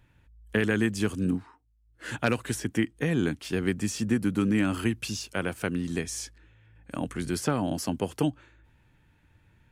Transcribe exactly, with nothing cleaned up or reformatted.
Elle allait dire nous, alors que c'était elle qui avait décidé de donner un répit à la famille Less. En plus de ça, en s'emportant,